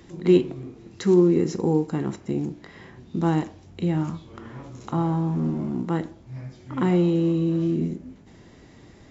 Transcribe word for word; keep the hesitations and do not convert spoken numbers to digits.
late two years old kind of thing, but ya um but I